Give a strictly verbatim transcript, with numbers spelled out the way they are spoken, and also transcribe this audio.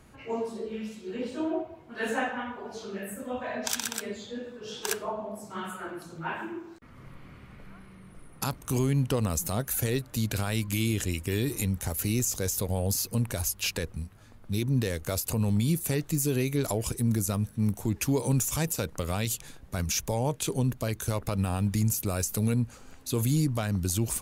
und in die richtige Richtung. Und deshalb haben wir uns schon letzte Woche entschieden, jetzt Schritt für Schritt Lockerungsmaßnahmen zu machen. Ab Gründonnerstag fällt die drei G Regel in Cafés, Restaurants und Gaststätten. Neben der Gastronomie fällt diese Regel auch im gesamten Kultur- und Freizeitbereich, beim Sport und bei körpernahen Dienstleistungen sowie beim Besuch